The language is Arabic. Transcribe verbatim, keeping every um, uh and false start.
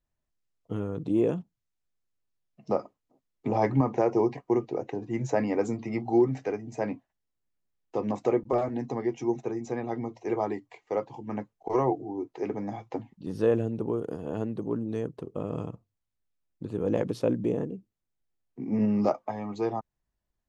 آه، دقيقة. لا، الهجمة بتاعت ووتر بولو بتبقى ثلاثين ثانية، لازم تجيب جون في ثلاثين ثانية. طب نفترض بقى ان انت ما جبتش جون في ثلاثين ثانية، الهجمة بتتقلب عليك، الفرقة بتاخد منك الكورة وتقلب الناحية التانية. دي زي الهاند بول هاند بول ان هي بتبقى بتبقى لعب سلبي يعني. مم، لا هي مش زي الهجمة.